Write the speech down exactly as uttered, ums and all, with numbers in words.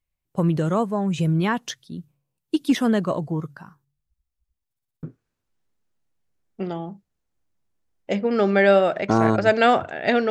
pomidorową, ziemniaczki i kiszonego ogórka. No. Es un número exacto. Ah. O sea, no, es un